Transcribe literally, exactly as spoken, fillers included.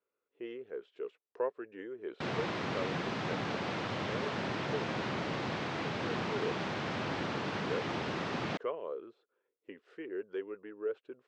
He has just proffered you his because he feared they would be wrested